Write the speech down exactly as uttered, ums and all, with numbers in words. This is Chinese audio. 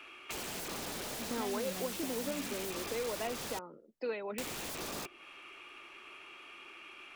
那我也我是独生子女，所以我在想，对我是。